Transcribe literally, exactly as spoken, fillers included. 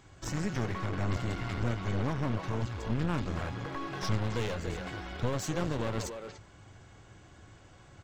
Sizi jo'rikardanki dardingo ham ko'p nimalar biladi. Shuningdek yozadi. To'g'risidan boborasiz.